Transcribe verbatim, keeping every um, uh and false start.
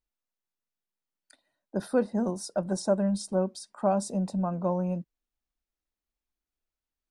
The foothills of the southern slopes cross into Mongolian